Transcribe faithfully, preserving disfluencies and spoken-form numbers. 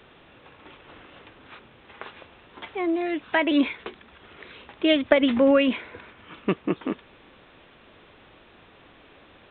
And there's Buddy. There's Buddy boy.